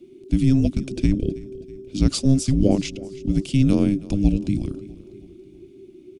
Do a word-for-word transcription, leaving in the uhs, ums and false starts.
Vivian looked at the table. His Excellency watched with a keen eye the little dealer.